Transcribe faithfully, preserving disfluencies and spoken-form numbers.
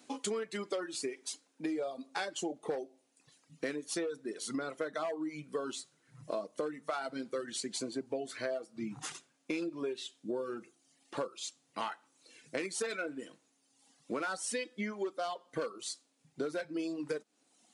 twenty-two thirty-six, the um, actual quote, and it says this. As a matter of fact, I'll read verse uh, thirty-five and thirty-six since it both has the English word purse. All right. And he said unto them, when I sent you without purse, does that mean that